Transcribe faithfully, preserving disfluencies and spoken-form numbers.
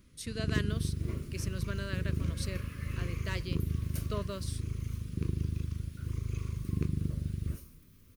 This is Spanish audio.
ciudadanos que se nos van a dar a conocer a detalle todos